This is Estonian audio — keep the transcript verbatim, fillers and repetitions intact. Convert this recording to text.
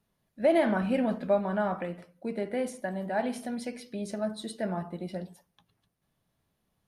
Venemaa hirmutab oma naabreid, kuid ei tee seda nende alistamiseks piisavalt süstemaatiliselt.